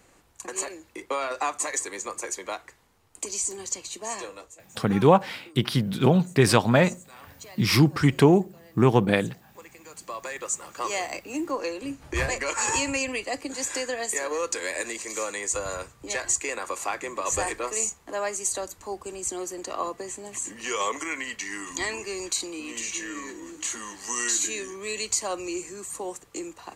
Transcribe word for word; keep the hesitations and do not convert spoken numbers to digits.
Well, I've texted him. He's not texted me back. Did he still not text you back? Still not texted. Entre les doigts, et qui donc désormais joue plutôt le rebelle. Barbados now, can't yeah, you can go early. Yeah, but go. You mean Rita can just do the rest? Yeah, we'll do it, and he can go on his uh, yeah. jet ski and have a fag in Barbados. Exactly. Otherwise, he starts poking his nose into our business. Yeah, I'm gonna need you. I'm going to need, need you, you to really to really tell me who Fourth Impact